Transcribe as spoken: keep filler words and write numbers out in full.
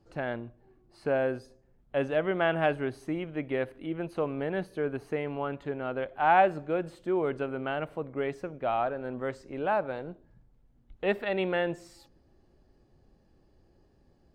ten says, as every man has received the gift, even so minister the same one to another as good stewards of the manifold grace of God. And then verse eleven, if any man